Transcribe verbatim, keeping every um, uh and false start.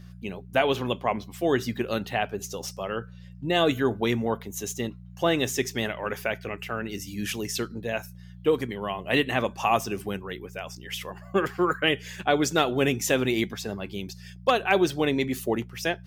you know, that was one of the problems before, is you could untap and still sputter. Now you're way more consistent. Playing a six mana artifact on a turn is usually certain death. Don't get me wrong. I didn't have a positive win rate with Thousand Year Storm, right? I was not winning seventy-eight percent of my games, but I was winning maybe forty percent.